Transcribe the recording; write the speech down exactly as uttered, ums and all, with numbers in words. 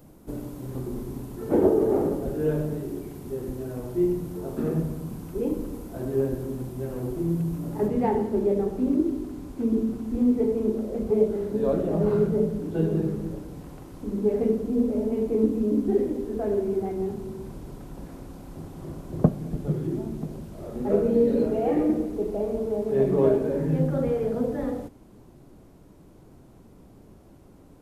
Adriano Sogliano Pini, Pini, Pini, Pini,